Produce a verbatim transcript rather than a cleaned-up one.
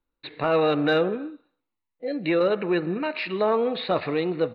power known, endured with much long suffering the